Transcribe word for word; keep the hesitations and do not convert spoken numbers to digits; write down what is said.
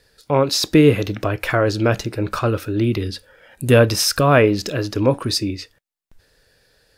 aren't spearheaded by charismatic and colourful leaders, they are disguised as democracies.